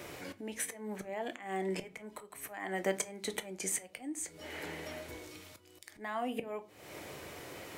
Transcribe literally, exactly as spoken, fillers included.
Mix them well and let them cook for another ten to twenty seconds. Now your